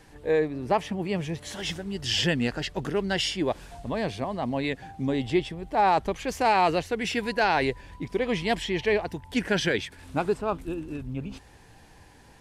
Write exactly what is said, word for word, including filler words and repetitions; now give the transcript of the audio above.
Zawsze mówiłem, że coś we mnie drzemie, jakaś ogromna siła. A moja żona, moje, moje dzieci mówią, ta, to przesadzasz, sobie się wydaje. I któregoś dnia przyjeżdżają, a tu kilka rzeźb. Nagle cała, nie liczy.